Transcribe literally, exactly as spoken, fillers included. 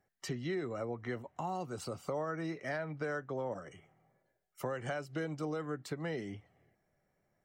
To you I will give all this authority and their glory, for it has been delivered to me,